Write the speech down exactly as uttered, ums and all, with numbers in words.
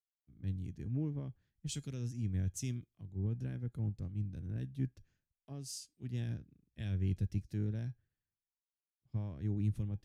mennyi idő múlva, és akkor az az e-mail cím a Google Drive account-tal mindennel együtt, az ugye elvétetik tőle, ha jó